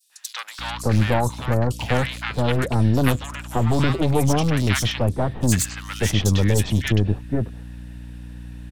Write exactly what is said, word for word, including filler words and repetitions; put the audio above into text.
Stoneygal's player Cork, Kerry and Limerick have voted overwhelmingly to strike at him, this is in relation to a dispute